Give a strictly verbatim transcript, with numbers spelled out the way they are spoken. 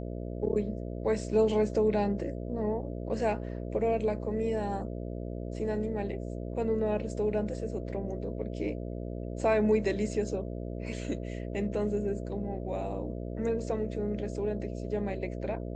Uy, pues los restaurantes, ¿no? O sea, probar la comida sin animales. Cuando uno va a restaurantes es otro mundo porque sabe muy delicioso. Entonces es como, wow. Me gusta mucho un restaurante que se llama Electra.